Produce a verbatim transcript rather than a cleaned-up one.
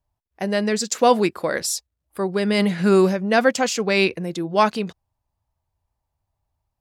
And then there's a twelve-week course for women who have never touched a weight and they do walking